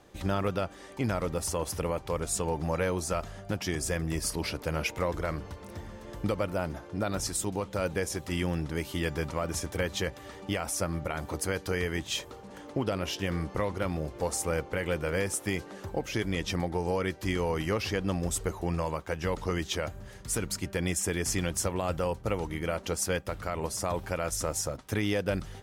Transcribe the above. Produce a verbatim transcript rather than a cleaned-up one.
naroda i naroda sa ostrva Toresovog Moreuza, na čijoj zemlji slušate naš program. Dobar dan, danas je subota, deseti jun dve hiljade dvadeset treće. Ja sam Branko Cvetojević. U današnjem programu, posle pregleda vesti, opširnije ćemo govoriti o još jednom uspehu Novaka Đokovića. Srpski teniser je sinoć savladao prvog igrača sveta Carlosa Alcarasa sa tri jedan